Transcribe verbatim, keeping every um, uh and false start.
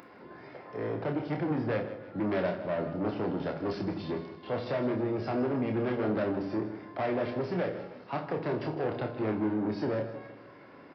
Ee, tabii ki hepimizde bir merak vardı. Nasıl olacak, nasıl bitecek? Sosyal medyada insanların birbirine göndermesi, paylaşması ve hakikaten çok ortak bir yer görülmesi ve